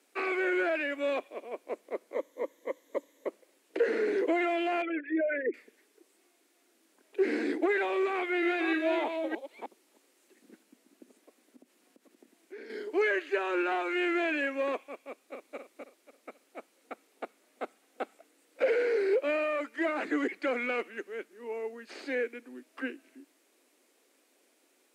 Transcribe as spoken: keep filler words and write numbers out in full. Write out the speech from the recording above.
love him anymore. We don't love him, Jimmy. We don't love him anymore. We don't love him anymore. Oh, God, we don't love you anymore. We sin and we grieve you.